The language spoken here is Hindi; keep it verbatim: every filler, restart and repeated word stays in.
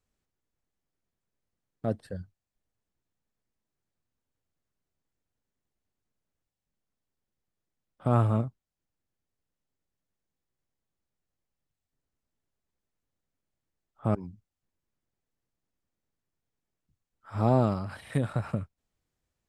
अच्छा। हाँ हाँ। हाँ हाँ।